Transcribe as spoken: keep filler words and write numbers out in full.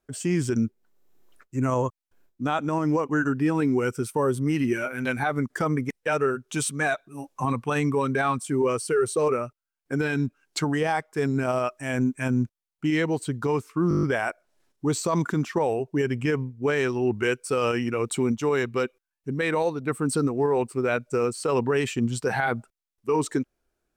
season, you know, not knowing what we were dealing with as far as media, and then having come together, just met on a plane going down to uh, Sarasota, and then to react and uh, and and be able to go through that with some control. We had to give way a little bit, uh, you know, to enjoy it, but it made all the difference in the world for that uh, celebration, just to have those con-